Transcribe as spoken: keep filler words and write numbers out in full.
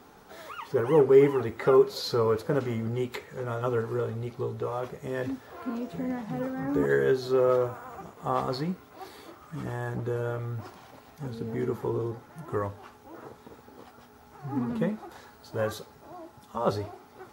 She's got a real Waverly coat, so it's going to be unique, and another really unique little dog. And can you turn her head around? There is uh, Ozzy, and um, there's a beautiful little girl. Okay, so that's Ozzy.